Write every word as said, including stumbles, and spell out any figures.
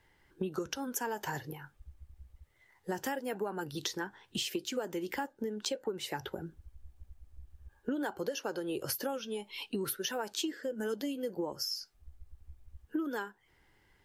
Migocząca latarnia. Latarnia była magiczna i świeciła delikatnym, ciepłym światłem. Luna podeszła do niej ostrożnie i usłyszała cichy, melodyjny głos. Luna,